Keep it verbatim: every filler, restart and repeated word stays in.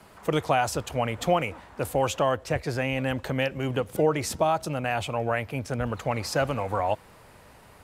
For the class of twenty twenty, the four-star Texas A and M commit moved up forty spots in the national ranking to number twenty-seven overall.